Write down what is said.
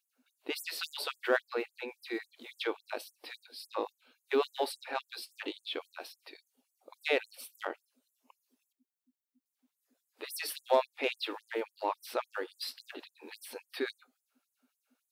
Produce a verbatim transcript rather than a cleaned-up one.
this is also directly linked to your job test too, so it will also help you study job test too. Okay, let's start. This is one page of Rayon block summary you studied in lesson two.